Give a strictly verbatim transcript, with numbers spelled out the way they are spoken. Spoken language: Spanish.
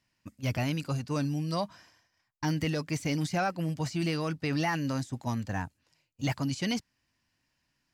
y académicos de todo el mundo ante lo que se denunciaba como un posible golpe blando en su contra. Las condiciones